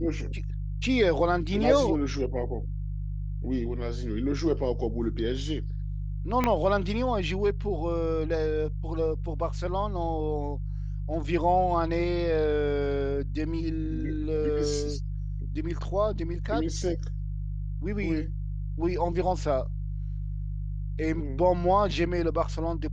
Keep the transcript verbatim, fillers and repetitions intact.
Je... Qui, qui est Ronaldinho? Ronaldinho ne jouait pas encore. Oui, Ronaldinho. Il ne jouait pas encore pour le P S G. Non, non, Ronaldinho a joué pour, euh, le, pour, le, pour Barcelone en, environ année euh, deux mille, euh, deux mille trois, deux mille quatre. deux mille cinq. Oui, oui, oui, oui, environ ça. Et mmh. bon, moi, j'aimais le Barcelone depuis